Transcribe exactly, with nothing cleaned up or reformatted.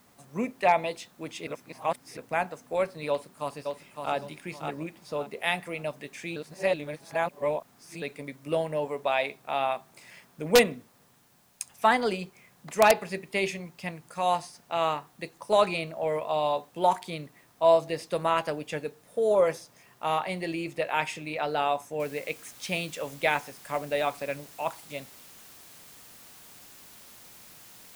root damage, which it causes the plant, of course, and it also causes uh, decrease in the root, so the anchoring of the tree doesn't grow, so it can be blown over by uh, the wind. Finally, dry precipitation can cause uh, the clogging or uh, blocking of the stomata, which are the pores uh, in the leaf that actually allow for the exchange of gases, carbon dioxide and oxygen,